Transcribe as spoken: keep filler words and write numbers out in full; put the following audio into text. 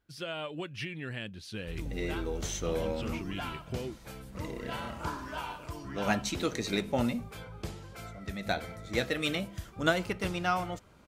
Uh, what Junior had to say eh, los, uh, on social media. Quote. Eh, los ganchitos que se le pone son de metal. Entonces ya terminé. Una vez que he terminado, no